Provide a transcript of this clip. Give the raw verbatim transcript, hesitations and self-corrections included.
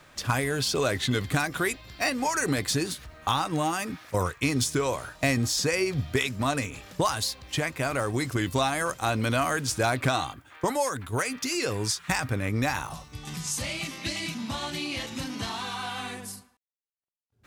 entire selection of concrete and mortar mixes online or in-store and save big money. Plus, check out our weekly flyer on menards dot com for more great deals happening now. Save big money at Menards.